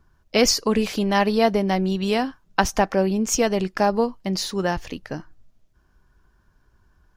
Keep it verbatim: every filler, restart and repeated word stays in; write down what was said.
Es originaria de Namibia hasta Provincia del Cabo en Sudáfrica.